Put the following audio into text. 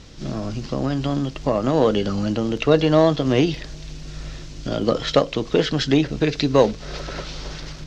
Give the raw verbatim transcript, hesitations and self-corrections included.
Oh, he got went on the, well, no I didn't, I went on the twenty-ninth of May, and I got stopped till Christmas Day for fifty bob.